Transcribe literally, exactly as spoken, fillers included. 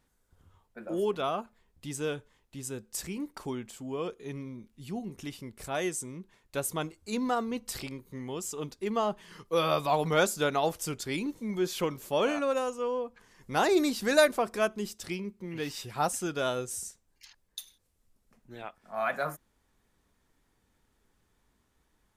Belassen. Oder diese, diese Trinkkultur in jugendlichen Kreisen, dass man immer mittrinken muss und immer, äh, warum hörst du denn auf zu trinken? Bist schon voll ja. oder so? Nein, ich will einfach gerade nicht trinken. Ich hasse das. Ja. Oh, das